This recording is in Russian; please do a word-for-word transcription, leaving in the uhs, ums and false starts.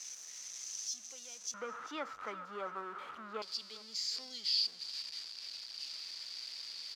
Типа я тебя тесто делаю, я тебя не слышу.